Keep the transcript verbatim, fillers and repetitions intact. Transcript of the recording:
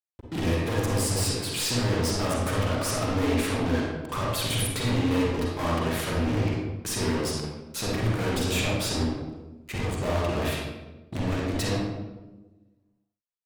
Series of products are made from the crops which are clearly labeled wildlife friendly cereals. So people go to the shops and if you have wildlife, you might be tempted